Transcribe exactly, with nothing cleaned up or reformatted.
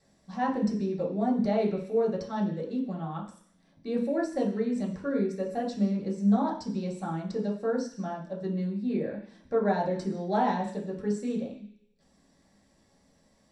happened to be but one day before the time of the equinox, the aforesaid reason proves that such moon is not to be assigned to the first month of the new year, but rather to the last of the preceding.